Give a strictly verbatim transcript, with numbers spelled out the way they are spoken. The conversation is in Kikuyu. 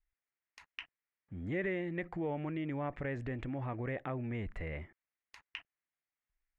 Nyeri nĩkuo mũnini wa President Mũhagũre aumĩte.